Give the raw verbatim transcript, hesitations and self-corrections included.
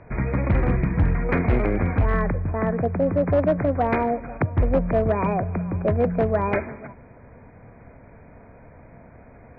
Give it, give it away, give it away, give it away.